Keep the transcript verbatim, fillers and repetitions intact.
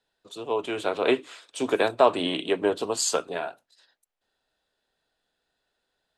之后就想说，诶，诸葛亮到底有没有这么神呀？